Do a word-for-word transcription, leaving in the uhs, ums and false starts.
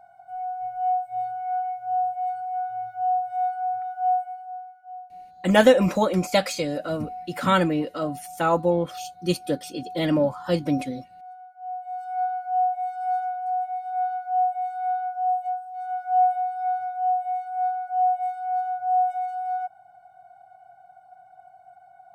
Another important sector of economy of Thalberg districts is animal husbandry.